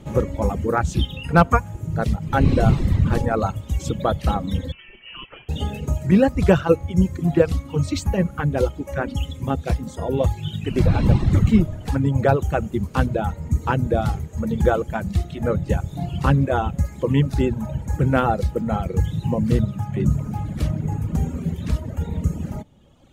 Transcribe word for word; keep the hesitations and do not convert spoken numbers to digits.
berkolaborasi. Kenapa? Karena Anda hanyalah sebatang. Bila tiga hal ini kemudian konsisten Anda lakukan, maka insya Allah ketika Anda pergi meninggalkan tim Anda, Anda meninggalkan kinerja. Anda pemimpin benar-benar memimpin.